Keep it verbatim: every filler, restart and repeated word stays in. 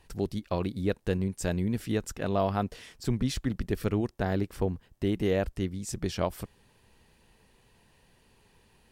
die die Alliierten neunzehnhundertneunundvierzig erlassen haben, zum Beispiel bei der Verurteilung vom D D R-Devisenbeschaffer